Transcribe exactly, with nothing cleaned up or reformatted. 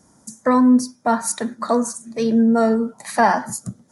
Bronze bust of Cosimo the First.